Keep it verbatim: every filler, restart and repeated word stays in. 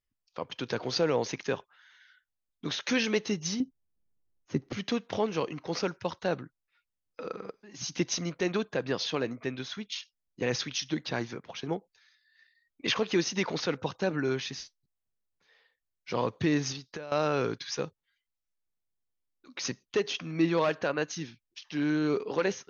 Enfin, plutôt ta console en secteur. Donc, ce que je m'étais dit, c'est plutôt de prendre genre une console portable. Euh, si t'es team Nintendo, t'as bien sûr la Nintendo Switch. Il y a la Switch deux qui arrive prochainement. Et je crois qu'il y a aussi des consoles portables chez genre P S Vita, euh, tout ça. Donc c'est peut-être une meilleure alternative. Je te relaisse,